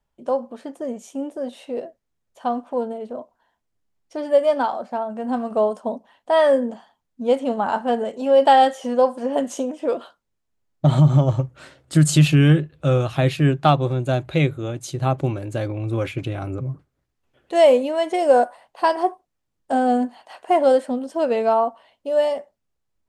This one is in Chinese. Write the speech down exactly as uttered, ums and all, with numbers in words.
都不是自己亲自去仓库那种，就是在电脑上跟他们沟通，但也挺麻烦的，因为大家其实都不是很清楚。就其实呃，还是大部分在配合其他部门在工作，是这样子吗？对，因为这个他他嗯，他配合的程度特别高，因为